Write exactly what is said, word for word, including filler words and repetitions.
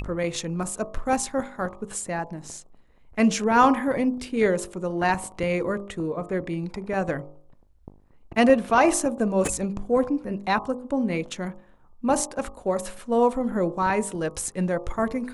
desperation must oppress her heart with sadness, and drown her in tears for the last day or two of their being together. And advice of the most important and applicable nature must of course flow from her wise lips in their parting